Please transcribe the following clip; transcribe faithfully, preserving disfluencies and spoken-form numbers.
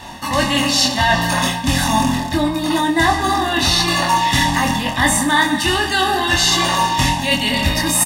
خودش کرد. میخوام دنیا نباشه اگه از من جدا شه، یه دل تو